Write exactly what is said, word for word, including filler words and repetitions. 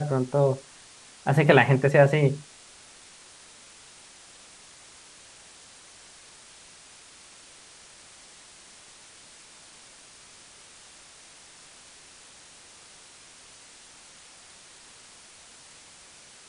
de pronto hace que la gente sea así.